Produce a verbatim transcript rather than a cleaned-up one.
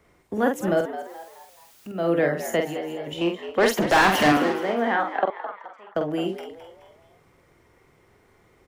Let's mo- motor, said Yoji. Where's the bathroom? Does anyone else the leak?